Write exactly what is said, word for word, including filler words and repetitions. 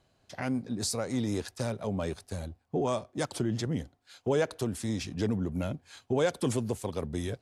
عن الإسرائيلي يغتال أو ما يغتال، هو يقتل الجميع. هو يقتل في جنوب لبنان، هو يقتل في الضفة الغربية،